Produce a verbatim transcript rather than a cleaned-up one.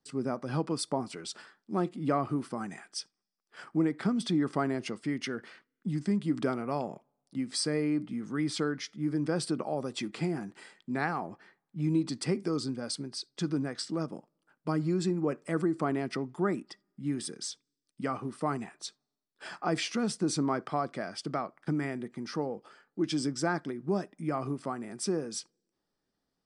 without the help of sponsors like Yahoo Finance. When it comes to your financial future, you think you've done it all. You've saved, you've researched, you've invested all that you can. Now, you need to take those investments to the next level by using what every financial great uses, Yahoo Finance. I've stressed this in my podcast about command and control, which is exactly what Yahoo Finance is.